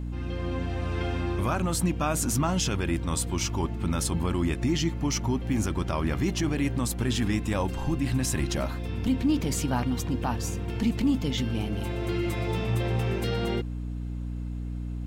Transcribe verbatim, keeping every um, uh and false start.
Varnostni pas zmanjša verjetnost poškodb, nas obvaruje težjih poškodb in zagotavlja večjo verjetnost preživetja ob hudih nesrečah. Pripnite si varnostni pas, pripnite življenje.